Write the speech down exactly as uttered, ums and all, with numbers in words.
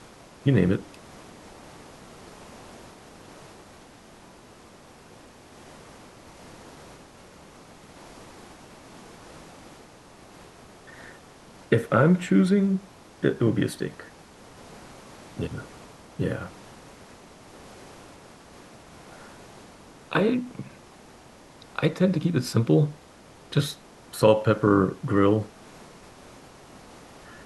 You name it. If I'm choosing, it, it would be a steak. Yeah. Yeah. I I tend to keep it simple. Just salt, pepper, grill.